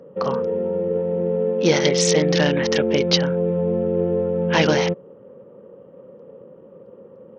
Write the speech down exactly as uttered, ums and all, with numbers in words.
y desde el centro de nuestro pecho algo de